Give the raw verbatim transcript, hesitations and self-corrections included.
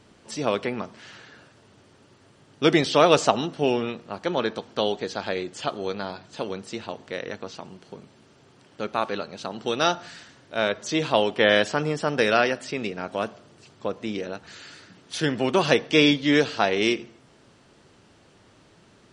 之後嘅經文裏邊所有嘅審判啊，今日我哋讀到其實係七碗啊，七碗之後嘅一個審判，對巴比倫嘅審判啦，誒、呃、之後嘅新天新地啦，一千年啊嗰嗰啲嘢啦，全部都係基於喺